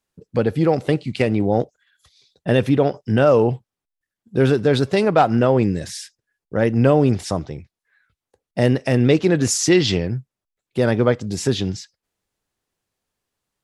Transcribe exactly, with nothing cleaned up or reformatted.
but if you don't think you can, you won't. And if you don't know, there's a, there's a thing about knowing this, right? Knowing something and, and making a decision. Again, I go back to decisions.